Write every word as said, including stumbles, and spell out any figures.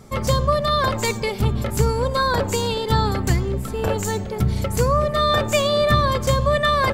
जमुना तट है सुना तेरा बंसी वट, सुना तेरा जमुना